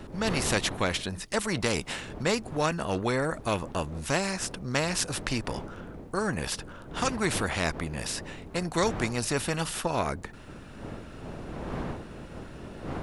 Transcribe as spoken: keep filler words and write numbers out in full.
Many such questions every day make one aware of a vast mass of people, earnest, hungry for happiness, and groping as if in a fog.